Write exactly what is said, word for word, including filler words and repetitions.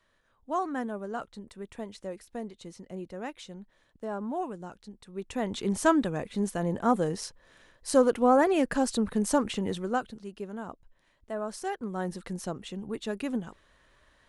While men are reluctant to retrench their expenditures in any direction, they are more reluctant to retrench in some directions than in others, so that while any accustomed consumption is reluctantly given up, there are certain lines of consumption which are given up.